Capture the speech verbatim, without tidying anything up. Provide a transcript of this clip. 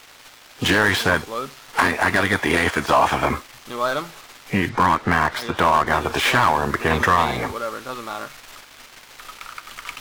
Jerry said, I, I gotta get the aphids off of him. New item? He brought Max the dog out of the shower and began drying him. Whatever, it doesn't matter.